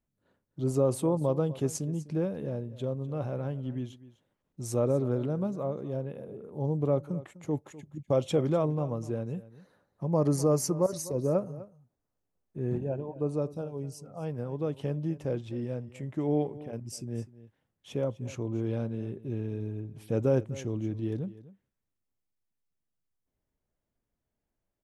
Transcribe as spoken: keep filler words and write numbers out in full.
Rızası olmadan kesinlikle yani canına herhangi bir zarar verilemez. A- Yani e, onu bırakın kü- çok küçük bir parça bile alınamaz yani. Ama rızası varsa da e, yani o da zaten o insan aynen o da kendi tercihi yani çünkü o kendisini şey yapmış oluyor yani e, feda etmiş oluyor diyelim.